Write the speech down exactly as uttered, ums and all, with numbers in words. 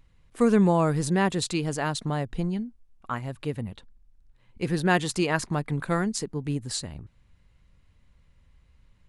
Furthermore, His Majesty has asked my opinion. I have given it. If His Majesty asks my concurrence, it will be the same.